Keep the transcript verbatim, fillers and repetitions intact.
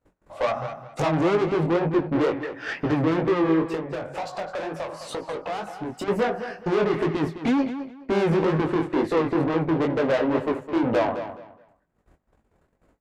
From where it is going to get? It is going to check the first occurrence of superclass, which is uh, here if it is P, P is equal to fifty. So it is going to get the value of fifty down.